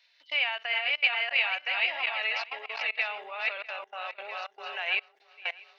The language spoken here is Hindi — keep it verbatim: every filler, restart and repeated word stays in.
मुझे याद आया याद तो याद है कि हमारे स्कूल से क्या हुआ करता था वो स्कूल लाइफ